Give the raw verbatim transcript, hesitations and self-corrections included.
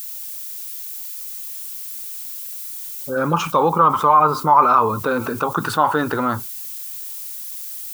الماتش بتاع بكره انا بصراحه عايز اسمعه على القهوه. انت انت, انت ممكن تسمعه فين انت كمان؟